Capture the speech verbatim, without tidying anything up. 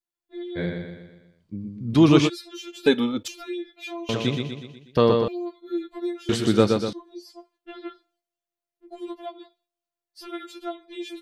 Dużo się z tej książki, to swój zasób.